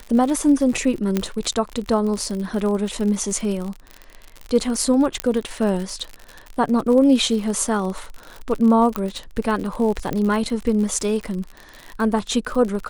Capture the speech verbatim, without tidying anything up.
The medicines and treatment which Doctor Donaldson had ordered for Missus Hale did her so much good at first that not only she herself, but Margaret began to hope that he might have been mistaken, and that she could recover